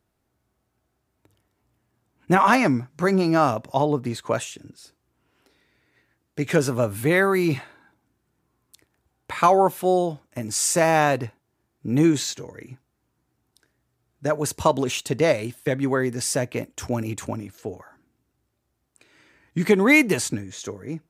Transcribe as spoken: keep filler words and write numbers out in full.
Now, I am bringing up all of these questions because of a very powerful and sad news story that was published today, February the second, twenty twenty-four. You can read this news story